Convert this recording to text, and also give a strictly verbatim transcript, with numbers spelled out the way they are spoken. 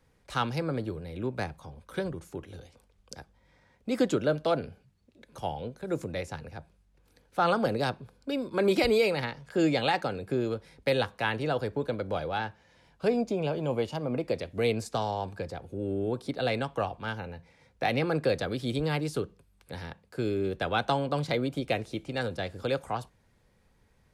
ทำให้มันมาอยู่ในรูปแบบของเครื่องดูดฝุ่นเลยนะนี่คือจุดเริ่มต้นของเครื่องดูดฝุ่นไดสันครับฟังแล้วเหมือนกับไม่มันมีแค่นี้เองนะฮะคืออย่างแรกก่อนคือเป็นหลักการที่เราเคยพูดกันบ่อยๆว่าเฮ้ยจริงๆแล้ว innovation มันไม่ได้เกิดจาก brainstorm เกิดจากโหคิดอะไรนอกกรอบมากนะแต่อันนี้มันเกิดจากวิธีที่ง่ายที่สุดนะฮะคือแต่ว่าต้องต้องใช้วิธีการคิดที่น่าสนใจคือเขาเรียก cross